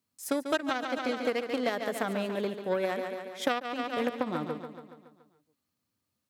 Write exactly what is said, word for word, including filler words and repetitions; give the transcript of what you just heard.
Super മാർക്കറ്റിൽ തിരക്കില്ലാത്ത സമയങ്ങളിൽ പോയാൽ ഷോപ്പിംഗ് എളുപ്പമാകും.